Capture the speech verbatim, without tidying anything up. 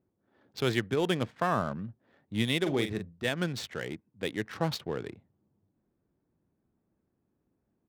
So as you're building a firm, you need a way to demonstrate that you're trustworthy.